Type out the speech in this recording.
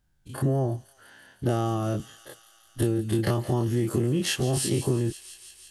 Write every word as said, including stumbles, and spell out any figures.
Comment, d'un de, de, d'un point de vue économique, je pense, économique.